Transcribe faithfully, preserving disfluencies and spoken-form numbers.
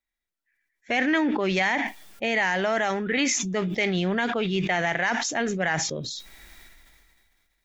Fer-ne un collar era alhora un risc d'obtenir una collita d'arraps als braços.